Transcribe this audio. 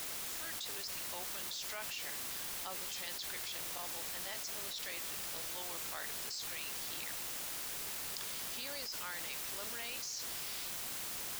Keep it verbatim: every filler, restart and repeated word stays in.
referred to as the open structure of the transcription bubble, and that's illustrated in the lower part of the screen here. Here is R N A polymerase.